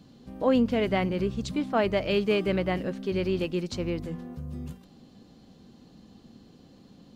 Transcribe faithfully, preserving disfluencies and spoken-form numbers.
O inkar edenleri hiçbir fayda elde edemeden öfkeleriyle geri çevirdi.